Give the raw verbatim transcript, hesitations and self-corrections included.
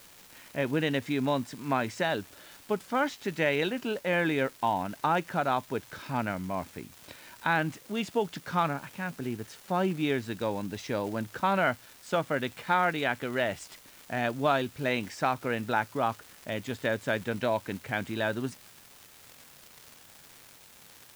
uh, within a few months myself. But first today, a little earlier on, I caught up with Conor Murphy. And we spoke to Conor, I can't believe it's five years ago on the show, when Conor suffered a cardiac arrest uh, while playing soccer in Blackrock, uh, just outside Dundalk in County Louth. There was